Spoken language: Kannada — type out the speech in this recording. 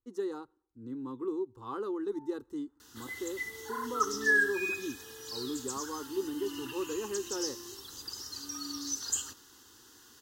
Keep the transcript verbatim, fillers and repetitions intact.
ಜಯ, ನಿಮ್ ಮಗಳು ಬಹಳ ಒಳ್ಳೆ ವಿದ್ಯಾರ್ಥಿ ಮತ್ತೆ ತುಂಬಾ ವಿನಯ ಇರೋ ಹುಡುಗಿ. ಅವಳು ಯಾವಾಗ್ಲೂ ನಂಗೆ ಶುಭೋದಯ ಹೇಳ್ತಾಳೆ.